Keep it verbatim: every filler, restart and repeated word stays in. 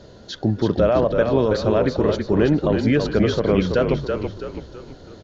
Es comportarà la pèrdua del salari corresponent als dies que no s'ha realitzat el